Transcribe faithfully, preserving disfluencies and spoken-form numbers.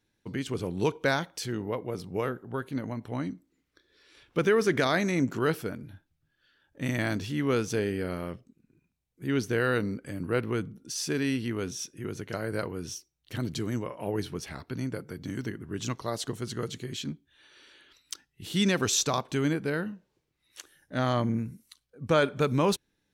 Beach was a look back to what was wor- working at one point. But there was a guy named Griffin, and he was a uh, he was there in, in Redwood City. He was he was a guy that was kind of doing what always was happening that they knew, the, the original classical physical education. He never stopped doing it there, um, but but most